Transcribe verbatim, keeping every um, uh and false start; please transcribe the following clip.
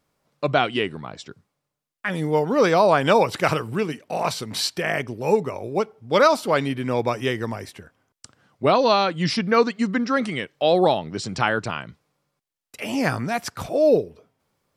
about Jägermeister? I mean, well, really, all I know, it's got a really awesome stag logo. What what else do I need to know about Jägermeister? Well, uh, you should know that you've been drinking it all wrong this entire time. Damn, that's cold.